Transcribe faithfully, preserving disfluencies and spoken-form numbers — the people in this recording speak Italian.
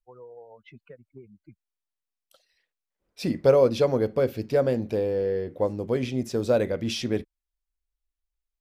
piccolo cerchia di clienti. Sì, però diciamo che poi effettivamente quando poi ci inizi a usare capisci perché